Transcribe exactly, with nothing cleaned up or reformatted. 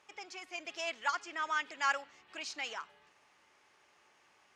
చేసేందుకే రాజీనామా అంటున్నారు కృష్ణయ్య.